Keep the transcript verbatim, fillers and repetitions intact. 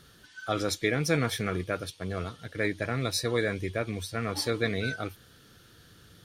Els aspirants de nacionalitat espanyola acreditaran la seua identitat mostrant el seu D N I al formulari.